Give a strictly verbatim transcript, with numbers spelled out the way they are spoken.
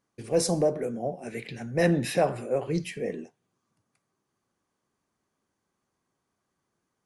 et vraisemblablement avec la même ferveur rituelle.